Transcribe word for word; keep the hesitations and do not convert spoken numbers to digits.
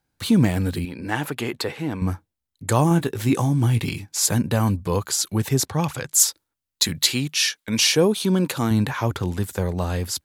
humanity navigate to him, God the Almighty sent down books with his prophets to teach and show humankind how to live their lives